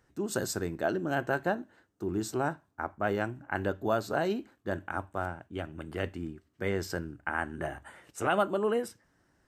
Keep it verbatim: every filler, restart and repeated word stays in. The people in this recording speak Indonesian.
Itu saya seringkali mengatakan, tulislah apa yang Anda kuasai dan apa yang menjadi passion Anda. Selamat menulis.